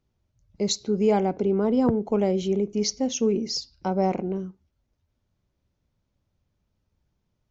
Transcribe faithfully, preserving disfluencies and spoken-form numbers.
Estudià la primària a un col·legi elitista suís, a Berna.